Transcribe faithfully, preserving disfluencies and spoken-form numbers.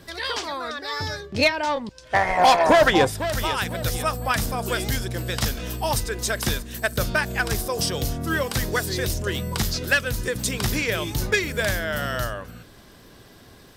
Come on, man. Get him. Aquarius, live at the South by Southwest Music Convention, Austin, Texas, at the Back Alley Social, three oh three West fifth Street, eleven fifteen p m Be there.